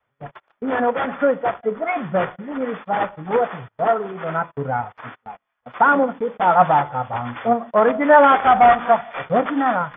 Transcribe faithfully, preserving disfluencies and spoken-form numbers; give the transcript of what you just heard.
Vienogan föltette gribbet, līrisvērts ļoti galīgu naturālu. Tā mums ir tā labākā banka. Un oriģinālākā banka. Oriģinālā.